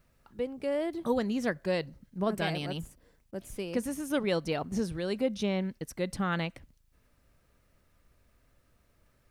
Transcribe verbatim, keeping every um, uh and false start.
been good. Oh, and these are good. Well okay, done, Annie. Let's, let's see. Because this is the real deal. This is really good gin. It's good tonic.